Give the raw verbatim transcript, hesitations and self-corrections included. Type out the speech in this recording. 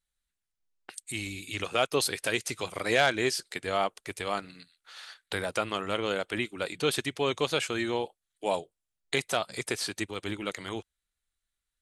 y, y los datos estadísticos reales que te va, que te van relatando a lo largo de la película y todo ese tipo de cosas, yo digo, wow, esta, este es ese tipo de película que me gusta.